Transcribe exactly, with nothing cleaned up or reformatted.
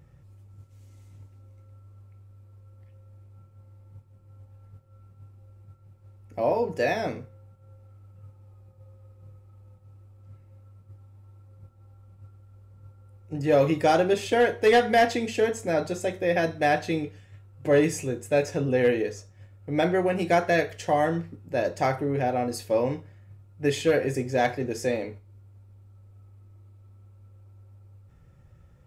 Oh, damn. Yo, he got him a shirt. They have matching shirts now, just like they had matching bracelets. That's hilarious. Remember when he got that charm that Takeru had on his phone? This shirt is exactly the same.